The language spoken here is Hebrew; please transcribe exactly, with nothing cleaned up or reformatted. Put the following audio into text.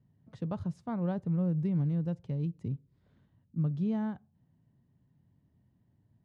כשבא חשפן, אולי אתם לא יודעים, אני יודעת כי הייתי, מגיע